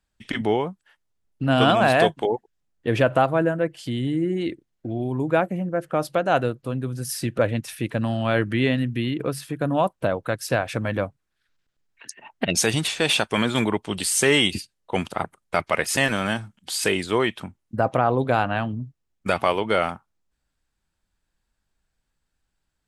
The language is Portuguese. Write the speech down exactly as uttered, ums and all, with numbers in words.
equipe boa, todo Não, mundo é. topou. Eu já estava olhando aqui o lugar que a gente vai ficar hospedado. Eu tô em dúvida se a gente fica num Airbnb ou se fica num hotel. O que é que você acha melhor? É, se a gente fechar pelo menos um grupo de seis, como tá, tá aparecendo, né? Seis, oito, Dá para alugar, né? Um. dá pra alugar.